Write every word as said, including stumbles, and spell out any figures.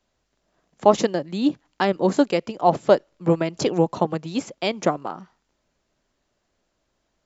fortunately I am also getting offered romantic comedies and drama